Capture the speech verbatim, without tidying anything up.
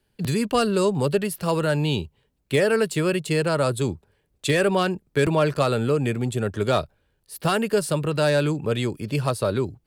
ద్వీపాల్లో మొదటి స్థావరాన్ని కేరళ చివరి చేరా రాజు చేరమాన్ పెరుమాళ్ కాలంలో నిర్మించినట్లుగా స్థానిక సంప్రదాయాలు మరియు ఇతిహాసాలు.